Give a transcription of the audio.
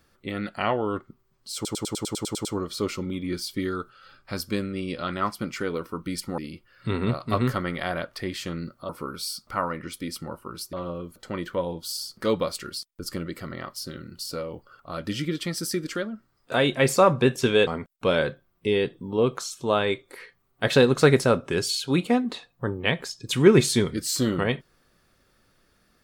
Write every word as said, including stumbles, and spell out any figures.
in our sort of social media sphere has been the announcement trailer for Beast Morphers, the mm-hmm, uh, mm-hmm. upcoming adaptation of Power Rangers Beast Morphers of twenty twelve's Go Busters that's going to be coming out soon. So, uh, did you get a chance to see the trailer? I, I saw bits of it, but it looks like... Actually, it looks like it's out this weekend or next. It's really soon. It's soon. Right?